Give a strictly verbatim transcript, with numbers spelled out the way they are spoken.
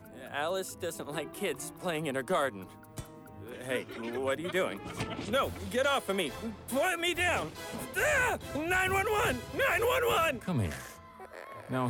Alice doesn't like kids playing in her garden. Hey, what are you doing? No, get off of me. Put me down. Ah! nine one one! nine one one! Come here. Now,